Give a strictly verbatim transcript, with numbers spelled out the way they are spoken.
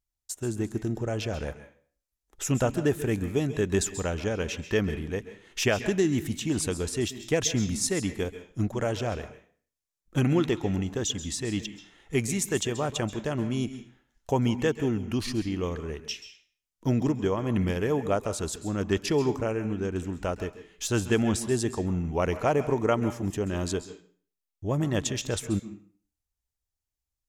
stăți decât încurajarea. Sunt atât de frecvente descurajarea și temerile și atât de dificil să găsești, chiar și în biserică, încurajare. În multe comunități și biserici există ceva ce am putea numi Comitetul Dușurilor Reci. Un grup de oameni mereu gata să spună de ce o lucrare nu dă rezultate și să-ți demonstreze că un oarecare program nu funcționează. Oamenii aceștia sunt